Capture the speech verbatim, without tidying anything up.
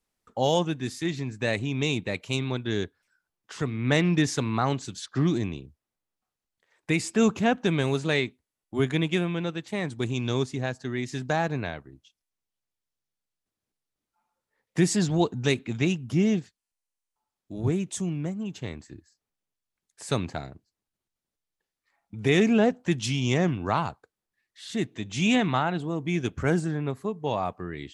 all the decisions that he made that came under tremendous amounts of scrutiny, they still kept him and was like, we're going to give him another chance, but he knows he has to raise his batting average. This is what, like, they give way too many chances sometimes. They let the G M rock. Shit, the G M might as well be the president of football operations.